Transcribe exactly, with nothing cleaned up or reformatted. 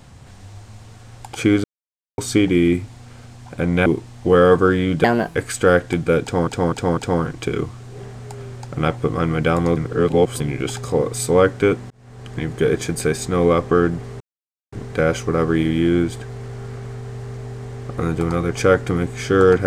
choose C D, and now wherever you extracted that torrent, torrent, torrent, torrent to. And I put mine in my download earlopes, and you just call it, select it. And you've got, it should say Snow Leopard dash whatever you used. And then do another check to make sure it